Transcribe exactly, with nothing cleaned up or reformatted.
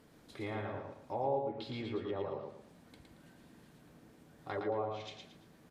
piano, all the keys were yellow. I watched